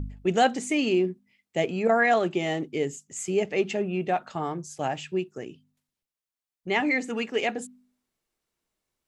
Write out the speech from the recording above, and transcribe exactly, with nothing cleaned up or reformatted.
We'd love to see you. That U R L again is cfhou.com slash weekly. Now here's the weekly episode.